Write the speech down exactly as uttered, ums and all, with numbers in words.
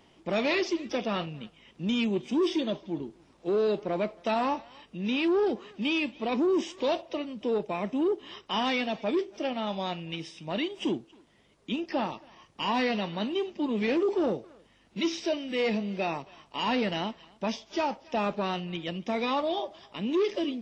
ప్రవేశించటాన్ని నీవు చూసినప్పుడు ఓ ప్రవక్త, నీవు నీ ప్రభు స్తోత్రంతో పాటు ఆయన పవిత్ర నామాన్ని స్మరించు. ఇంకా ఆయన మన్నింపును వేడుకో. నిస్సందేహంగా ఆయన పశ్చాత్తాపాన్ని ఎంతగానో అంగీకరించాడు.